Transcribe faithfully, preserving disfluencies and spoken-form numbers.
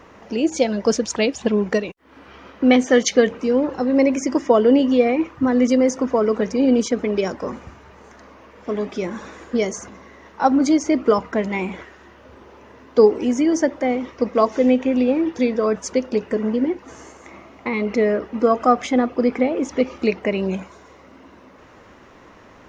Please channel को subscribe ज़रूर करें। मैं सर्च करती हूँ, अभी मैंने किसी को फॉलो नहीं किया है, मान लीजिए मैं इसको फॉलो करती हूँ, यूनिसेफ इंडिया को फॉलो किया, यस। अब मुझे इसे ब्लॉक करना है तो इजी हो सकता है। तो ब्लॉक करने के लिए थ्री डॉट्स पे क्लिक करूँगी मैं एंड ब्लॉक का ऑप्शन आपको दिख रहा है, इस पर क्लिक करेंगे।